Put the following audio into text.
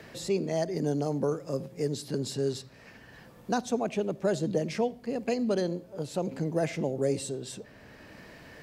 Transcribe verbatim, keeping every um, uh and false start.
I've seen that in a number of instances, not so much in the presidential campaign, but in uh, some congressional races.